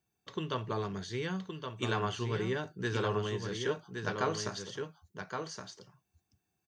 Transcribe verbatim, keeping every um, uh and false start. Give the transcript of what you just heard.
contemplar la masia i la masoveria des de la urbanització de Cal Sastre.